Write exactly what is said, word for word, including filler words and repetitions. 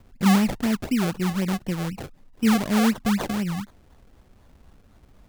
and most likely, as we heard afterwards, he had always been silent.